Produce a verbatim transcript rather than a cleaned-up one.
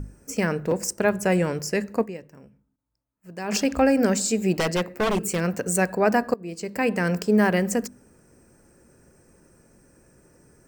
policjantów sprawdzających kobietę. W dalszej kolejności widać, jak policjant zakłada kobiecie kajdanki na ręce.